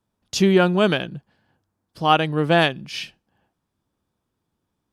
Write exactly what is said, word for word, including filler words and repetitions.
two young women plotting revenge.